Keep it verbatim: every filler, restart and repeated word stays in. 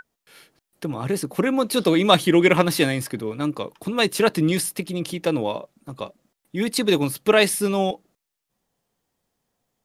でもあれです、これもちょっと今広げる話じゃないんですけど、なんかこの前ちらっとニュース的に聞いたのは、なんか YouTube でこのスプライスの